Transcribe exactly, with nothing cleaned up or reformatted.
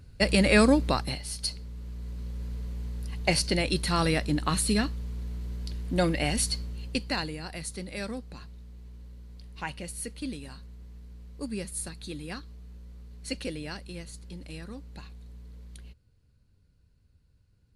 in Europa est. Est in Italia in Asia? Non est, Italia est in Europa. Haec est Sicilia. Ubi est Sicilia? Sicilia est in Europa.